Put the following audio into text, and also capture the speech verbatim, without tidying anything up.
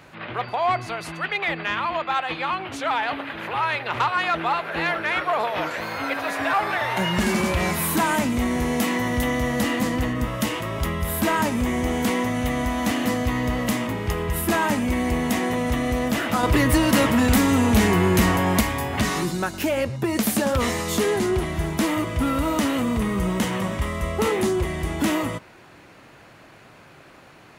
Reports are streaming in now about a young child flying high above their neighborhood. It's astounding. And we're flying, flying, flying up into the blue. With my cape, it's so true. Ooh, ooh.